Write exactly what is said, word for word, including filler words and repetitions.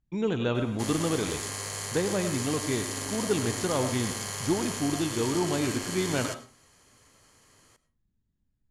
നിങ്ങളെല്ലാവരും മുതിർന്നവരല്ലേ? ദയവായി നിങ്ങളൊക്കെ കൂടുതൽ മെച്ചറാവുകയും ജോലി കൂടുതൽ ഗൗരവമായി എടുക്കുകയും വേണം.